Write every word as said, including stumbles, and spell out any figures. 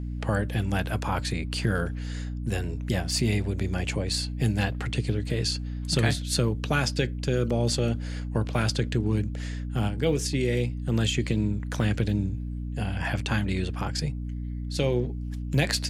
part and let epoxy cure, then yeah, C A would be my choice in that particular case. So okay. so plastic to balsa or plastic to wood, uh, go with C A unless you can clamp it and uh, have time to use epoxy. So next,